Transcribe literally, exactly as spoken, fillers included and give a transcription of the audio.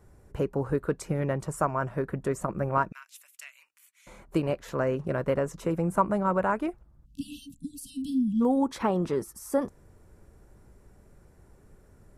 people who could turn into someone who could do something like March fifteenth, then actually, you know, that is achieving something, I would argue. There have also been law changes since